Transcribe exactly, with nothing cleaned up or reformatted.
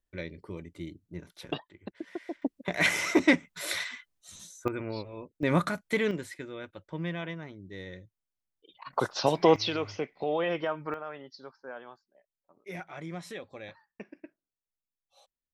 ぐらいのクオリティになっちゃうっていう。そうでも、ね、分かってるんですけど、やっぱ止められないんで。いや、これ相当中毒性、公営ギャンブル並みに中毒性ありますね。いや、ありますよ、これ。